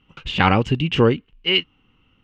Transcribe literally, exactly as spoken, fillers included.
Shout out to Detroit. It